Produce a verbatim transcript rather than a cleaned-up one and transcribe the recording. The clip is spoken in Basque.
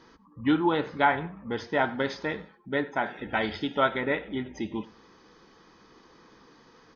Juduez gain, besteak beste, beltzak eta ijitoak ere hil zituzten.